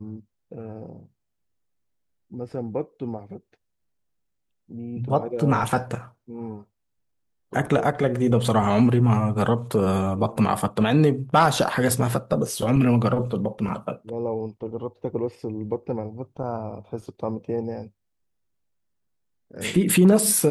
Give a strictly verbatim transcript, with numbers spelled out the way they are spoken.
آه مثلا بط مع فتة، دي تبقى بط مع حاجة. فتة. مم. تبقى أكلة حاجة. أكلة جديدة بصراحة، عمري ما جربت آه، بط مع فتة، مع إني بعشق حاجة اسمها فتة، بس عمري ما جربت البط مع فتة. لا لو انت جربت تاكل بس البط مع الفتة هتحس بطعم تاني يعني. يعني في في ناس